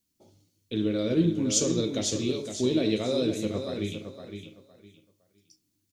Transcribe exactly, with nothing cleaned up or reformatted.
El verdadero impulsor del caserío fue la llegada del ferrocarril.